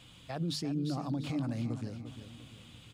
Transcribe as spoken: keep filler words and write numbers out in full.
Er den scenen, når amerikanerne er involveret?